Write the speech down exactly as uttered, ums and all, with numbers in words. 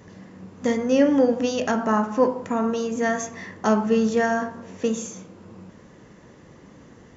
the new movie about food promises a visual feast